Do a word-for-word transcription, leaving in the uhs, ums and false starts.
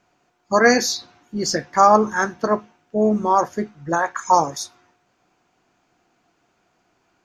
Horace is a tall anthropomorphic black horse.